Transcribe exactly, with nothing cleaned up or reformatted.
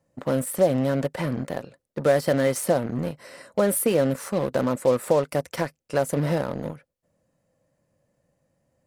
på en svängande pendel. Du börjar känna dig sömnig och en scenshow där man får folk att kackla som hönor.